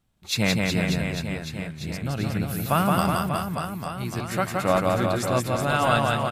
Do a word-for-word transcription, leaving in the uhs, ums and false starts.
Champion. He's not even a farmer. He's a truck driver who just loves plowing.